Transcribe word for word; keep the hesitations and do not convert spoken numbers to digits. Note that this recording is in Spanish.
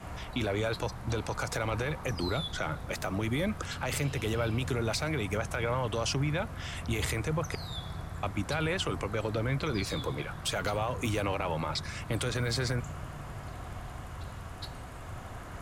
Y la vida del, pod, del podcaster amateur es dura, o sea, está muy bien. Hay gente que lleva el micro en la sangre y que va a estar grabando toda su vida, y hay gente pues que a vitales o el propio agotamiento le dicen, pues mira, se ha acabado y ya no grabo más. Entonces en ese sentido